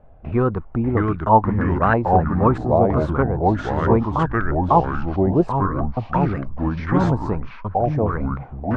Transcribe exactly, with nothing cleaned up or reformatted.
Hear the peal Hear of the, the organ rise like voices of the spirits, going up, up, whispering, appealing, promising, assuring.